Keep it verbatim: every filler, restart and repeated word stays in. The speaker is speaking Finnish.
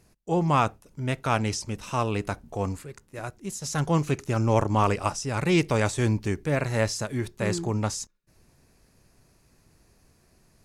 omat mekanismit hallita konfliktia. Itse asiassa konflikti on normaali asia. Riitoja syntyy perheessä, yhteiskunnassa. Mm.